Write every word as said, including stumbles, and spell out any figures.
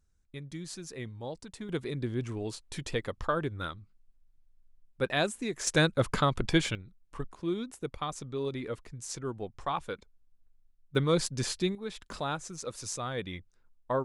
induces a multitude of individuals to take a part in them. But as the extent of competition precludes the possibility of considerable profit, the most distinguished classes of society are